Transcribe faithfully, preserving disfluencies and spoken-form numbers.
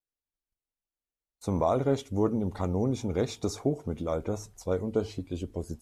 Zum Wahlrecht wurden im kanonischen Recht des Hochmittelalters zwei unterschiedliche Positionen